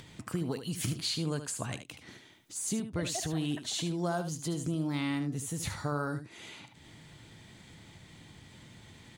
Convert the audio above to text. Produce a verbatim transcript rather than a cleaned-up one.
exactly what you think she looks like. Super sweet. She loves Disneyland. This is her.